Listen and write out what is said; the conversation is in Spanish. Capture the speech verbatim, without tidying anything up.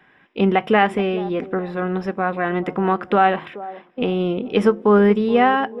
en la clase y el profesor no sepa realmente cómo actuar, eh, eso podría